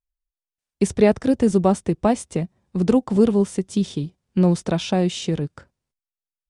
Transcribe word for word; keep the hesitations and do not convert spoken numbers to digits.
Из приоткрытой зубастой пасти вдруг вырвался тихий, но устрашающий рык.